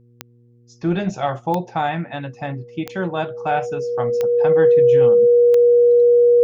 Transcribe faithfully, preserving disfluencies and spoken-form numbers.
Students are full-time and attend teacher-led classes from September to June.